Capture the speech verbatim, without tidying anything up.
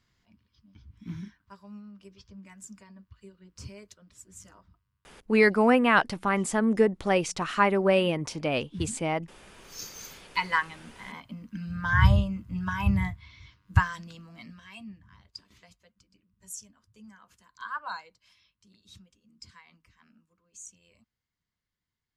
Eigentlich nicht. Mhm. Warum gebe ich dem Ganzen keine Priorität? Und es ist ja auch. We are going out to find some good place to hide away in today, he said. Erlangen äh, in, mein, in meine Wahrnehmung, in meinen Alltag. Vielleicht passieren auch Dinge auf der Arbeit, die ich mit ihnen teilen kann, wodurch sie